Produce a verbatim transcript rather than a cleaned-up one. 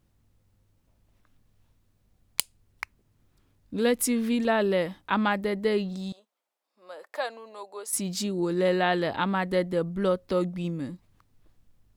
Ɣletivi la le amadede ɣi me ke nunogo si dzi wole la le amadede blɔ tɔgbi me.